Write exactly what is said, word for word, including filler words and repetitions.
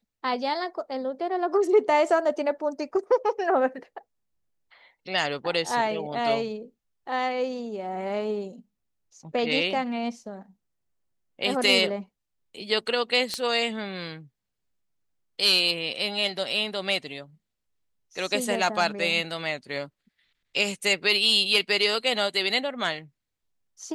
Allá en la, co- el útero, la cosita esa donde tiene puntico. No, ¿verdad? Claro, por eso Ay, pregunto. ay, ay, ay. Ok. Pellizcan eso. Es Este, horrible. yo creo que eso es mm, eh, en el do- endometrio. Creo que Sí, esa es yo la parte de también. endometrio. Este, pero- y, y el periodo que no, te viene normal.